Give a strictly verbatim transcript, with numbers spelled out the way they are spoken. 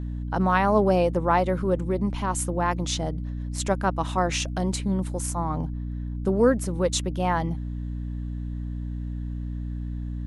A mile away, the rider who had ridden past the wagon shed struck up a harsh, untuneful song, the words of which began,